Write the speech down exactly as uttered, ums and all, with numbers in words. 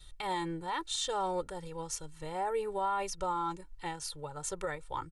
and that showed that he was a very wise bug as well as a brave one.